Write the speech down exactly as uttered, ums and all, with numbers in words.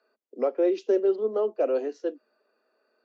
Não acreditei mesmo não, cara. Eu recebi